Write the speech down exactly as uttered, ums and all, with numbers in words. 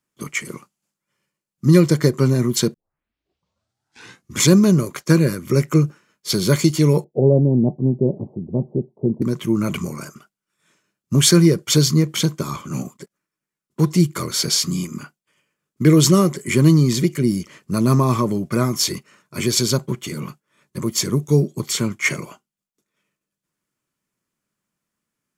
točil. Měl také plné ruce. Břemeno, které vlekl, se zachytilo o lano napnuté asi dvacet centimetrů nad molem. Musel je přes ně přetáhnout. Potýkal se s ním. Bylo znát, že není zvyklý na namáhavou práci a že se zapotil, neboť si rukou otřel čelo.